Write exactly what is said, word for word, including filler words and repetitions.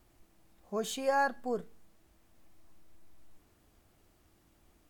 Hoshiarpur.